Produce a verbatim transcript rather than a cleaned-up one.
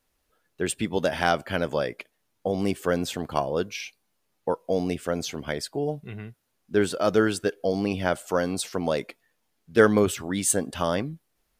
There's people that have kind of like only friends from college or only friends from high school. Mm-hmm. There's others that only have friends from like their most recent time.